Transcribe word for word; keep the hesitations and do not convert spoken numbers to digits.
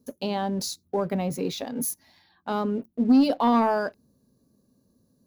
and organizations. Um, we are